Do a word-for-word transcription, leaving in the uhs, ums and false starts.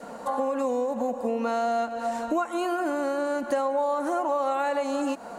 قلوبكما وإن تظاهرا عليه